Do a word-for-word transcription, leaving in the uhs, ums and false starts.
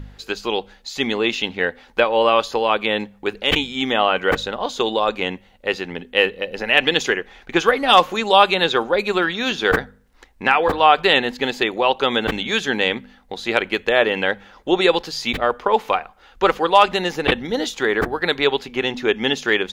this little simulation here that will allow us to log in with any email address and also log in as, admin, as an administrator. Because right now, if we log in as a regular user, now we're logged in, it's going to say welcome and then the username. We'll see how to get that in there. We'll be able to see our profile. But if we're logged in as an administrator, we're going to be able to get into administrative